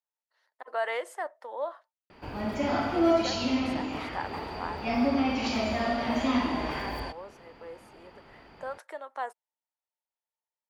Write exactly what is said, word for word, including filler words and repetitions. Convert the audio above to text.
Agora esse ator, 완전 ele já tem um certo status lá, né? 양보해 주셔서 감사합니다. Famoso, reconhecido, tanto que no passado